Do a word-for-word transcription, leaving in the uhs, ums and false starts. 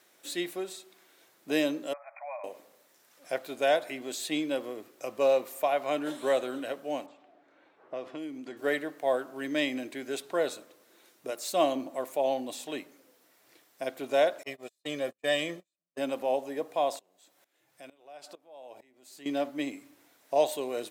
Cephas, then of the twelve. After that, he was seen of a, above five hundred brethren at once, of whom the greater part remain unto this present, but some are fallen asleep. After that, he was seen of James, then of all the apostles, and at last of all, he was seen of me, also as